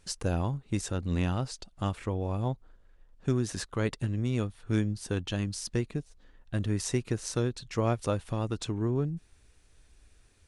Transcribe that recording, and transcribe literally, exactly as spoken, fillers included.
"Thou," he suddenly asked, after a while, "who is this great enemy of whom Sir James speaketh, and who seeketh so to drive thy father to ruin?"